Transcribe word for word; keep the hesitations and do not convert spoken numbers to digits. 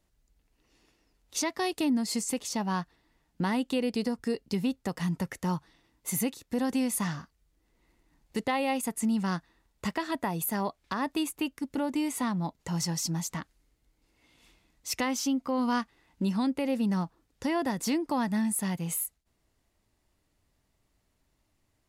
記者会見の出席者はマイケル・デュドク・デュビット監督と鈴木プロデューサー。舞台挨拶には高畑勲アーティスティックプロデューサーも登場しました。司会進行は日本テレビの豊田純子アナウンサーです。